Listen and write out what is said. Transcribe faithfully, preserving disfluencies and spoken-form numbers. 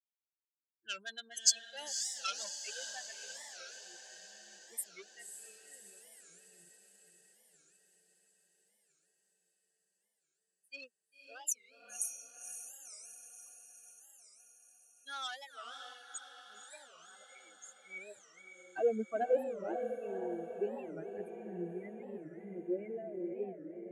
La hermana más chica, no, no, ella es la que es ahorita. Sí, todas iguales. No, la no. A lo mejor a veces igual, que viene la vaca, mi abuela o ella.